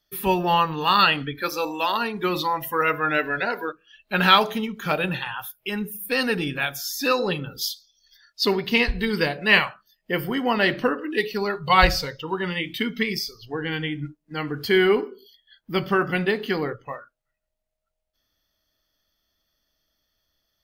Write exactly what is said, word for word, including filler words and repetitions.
full-on line, because a line goes on forever and ever and ever. And how can you cut in half infinity? That's silliness. So we can't do that. Now, if we want a perpendicular bisector, we're going to need two pieces. We're going to need, number two, the perpendicular part.